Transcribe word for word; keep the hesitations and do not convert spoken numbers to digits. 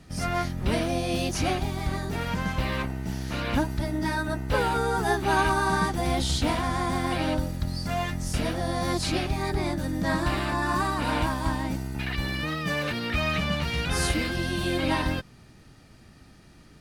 Waiting, up and down the boulevard, there's shadows searching in the night. Streetlight